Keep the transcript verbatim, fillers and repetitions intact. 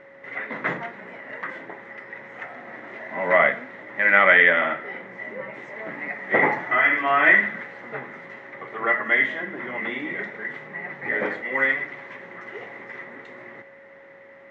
All right. Handing out a, uh, a timeline of the Reformation that you'll need here this morning.